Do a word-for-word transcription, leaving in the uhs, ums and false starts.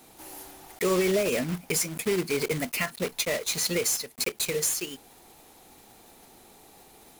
Dorylaeum is included in the Catholic Church's list of titular sees.